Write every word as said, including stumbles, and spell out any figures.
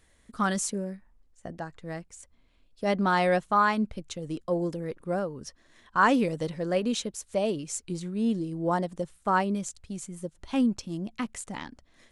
"Connoisseur," said Doctor X, "you admire a fine picture the older it grows. I hear that her ladyship's face is really one of the finest pieces of painting extant.